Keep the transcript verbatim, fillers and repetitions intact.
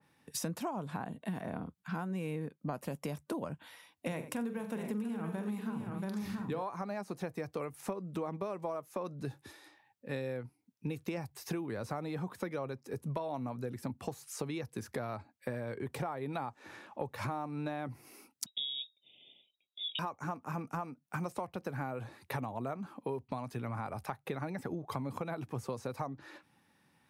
central här. Han är ju bara trettioett år. Kan du berätta lite mer om vem är han? Vem är han? Ja, han är alltså trettioett år. Född, och han bör vara född eh, nittioett tror jag. Så han är i högsta grad ett, ett barn av det liksom postsovjetiska eh, Ukraina. Och han... Eh, Han, han, han, han, han har startat den här kanalen och uppmanat till de här attackerna. Han är ganska okonventionell på så sätt. Han